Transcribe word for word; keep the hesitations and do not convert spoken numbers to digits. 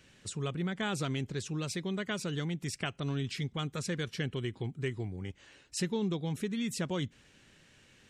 sulla prima casa, mentre sulla seconda casa gli aumenti scattano nel cinquantasei per cento dei, com- dei comuni. Secondo Confedilizia poi